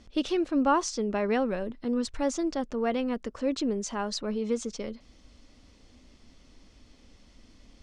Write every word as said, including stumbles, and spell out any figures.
He came from Boston by railroad and was present at the wedding at the clergyman's house where he visited.